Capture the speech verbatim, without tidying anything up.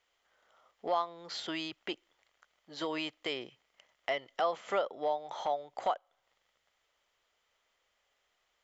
Wang Sui Pick, Zoe Tay, and Alfred Wong Hong Kwok.